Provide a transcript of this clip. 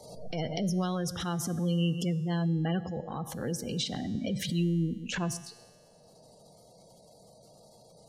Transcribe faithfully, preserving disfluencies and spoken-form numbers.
as well as possibly give them medical authorization if you trust